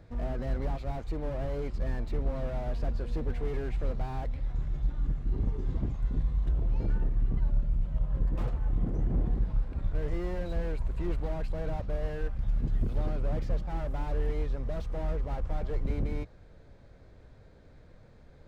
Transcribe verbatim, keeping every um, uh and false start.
And then we also have two more eights and two more uh, sets of super tweeters for the back. They're here, and there's the fuse blocks laid out there, as well as the excess power batteries and bus bars by Project D B.